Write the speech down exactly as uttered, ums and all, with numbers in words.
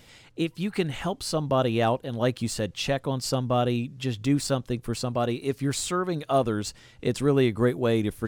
If you can help somebody out and, like you said, check on somebody, just do something for somebody. If you're serving others, it's really a great way to